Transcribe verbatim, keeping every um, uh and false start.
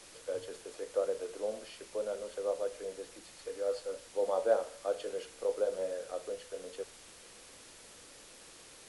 pe aceste sectoare de drum și până nu se va face o investiție serioasă, vom avea aceleși probleme atunci când încep